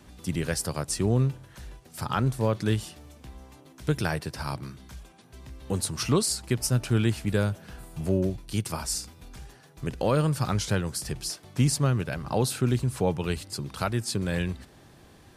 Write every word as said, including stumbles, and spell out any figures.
die die Restauration verantwortlich begleitet haben. Und zum Schluss gibt es natürlich wieder Wo geht was? Mit euren Veranstaltungstipps, diesmal mit einem ausführlichen Vorbericht zum traditionellen